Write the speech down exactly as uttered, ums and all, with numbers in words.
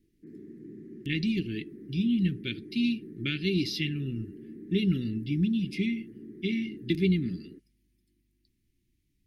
La durée d'une partie varie selon le nombre de minutes et d'événements.